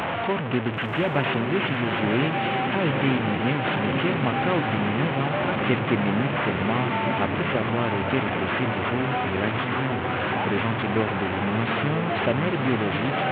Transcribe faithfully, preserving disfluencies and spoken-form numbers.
Porque le Didiabason de Joué a été inhumé au cimetière Makao du Minova quelques minutes seulement après avoir été regroupé le rôle de l'Algérie. Présente lors de l'inhumation, sa mère biologique